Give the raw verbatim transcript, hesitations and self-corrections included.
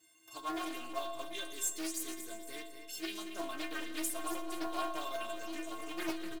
ಭವನ ಎಂಬ ಭವ್ಯ ಎಸ್ಟೇಟ್ ಸೇರಿದಂತೆ ಶ್ರೀಮಂತ ಮನೆಗಳಲ್ಲಿ ಸವಲತ್ತಿನ ವಾತಾವರಣದಲ್ಲಿ ಅವರು